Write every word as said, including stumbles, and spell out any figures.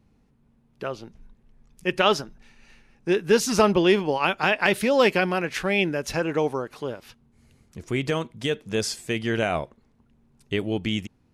Doesn't. It doesn't. This is unbelievable. I, I, I feel like I'm on a train that's headed over a cliff. If we don't get this figured out, it will be the